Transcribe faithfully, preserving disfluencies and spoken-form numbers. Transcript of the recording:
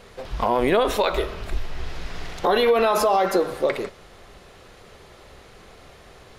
Um, you know what? Fuck it. I already went outside, so fuck it.